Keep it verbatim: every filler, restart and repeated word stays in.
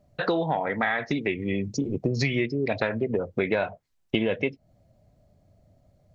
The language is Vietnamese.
Câu hỏi mà chị phải chị phải tư duy ấy chứ làm sao em biết được. Bây giờ thì bây giờ tiết